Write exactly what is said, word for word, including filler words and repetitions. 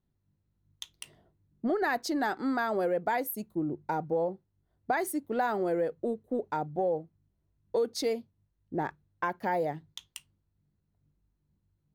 Munachimma nwere báịsikụl abụọ. Báịsikụl a nwere ụkwụ abụọ, oche na aka ya.